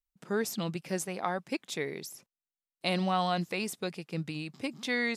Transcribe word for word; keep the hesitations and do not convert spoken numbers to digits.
personal because they are pictures. And while on Facebook it can be pictures